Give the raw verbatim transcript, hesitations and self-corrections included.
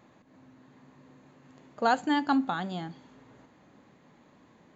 классная компания